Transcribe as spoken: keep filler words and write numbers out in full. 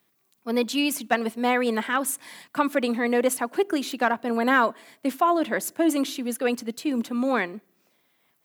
When the Jews who'd been with Mary in the house, comforting her, noticed how quickly she got up and went out, they followed her, supposing she was going to the tomb to mourn.